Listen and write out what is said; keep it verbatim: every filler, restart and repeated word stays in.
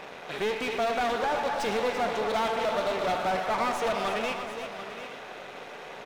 बेटी पैदा हो जाए तो चेहरे का जोग्राफिया बदल जाता है। कहां से अब मंगनी